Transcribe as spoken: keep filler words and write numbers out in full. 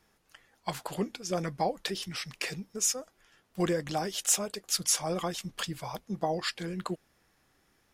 Aufgrund seiner bautechnischen Kenntnisse wurde er gleichzeitig zu zahlreichen privaten Baustellen gerufen.